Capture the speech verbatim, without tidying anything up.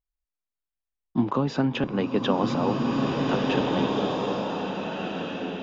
唔該伸出你嘅左手，突出嚟